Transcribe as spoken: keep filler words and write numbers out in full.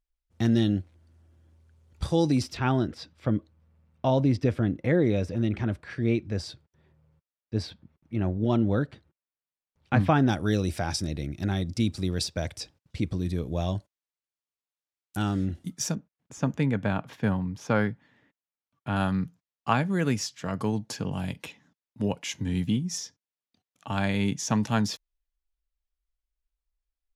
and then pull these talents from all these different areas and then kind of create this, this, you know, one work. Mm. I find that really fascinating, and I deeply respect people who do it well. Um, Some, something about film. So, um, I've really struggled to like watch movies. I sometimes